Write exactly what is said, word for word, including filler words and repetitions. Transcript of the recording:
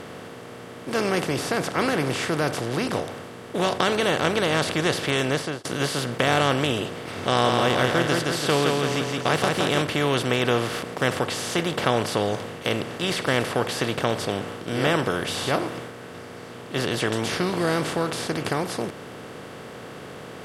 It doesn't make any sense. I'm not even sure that's legal. Well, I'm gonna I'm gonna ask you this, Peter, and this is this is bad on me. Um, I, I heard this. this so the, I thought the M P O was made of Grand Forks City Council and East Grand Forks City Council members. Yep. Is is there two Grand Forks City Council?